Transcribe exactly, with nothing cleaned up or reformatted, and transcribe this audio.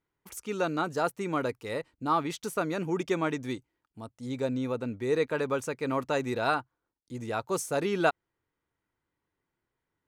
Soft ಸ್ಕಿಲ್ಲನ್ನ ಜಾಸ್ತಿ ಮಾಡಕ್ಕೆ ನಾವ್ ಇಷ್ಟ್ ಸಮ್ಯನ್ ಹೂಡಿಕೆ ಮಾಡಿದ್ವಿ, ಮತ್ ಈಗ ನೀವ್ ಅದನ್ ಬೇರೆ ಕಡೆ ಬಳ್ಸಕ್ಕೆ ನೋಡ್ತಾ ಇದೀರ? ಇದ್ ಯಾಕೋ ಸರಿಯಿಲ್ಲ.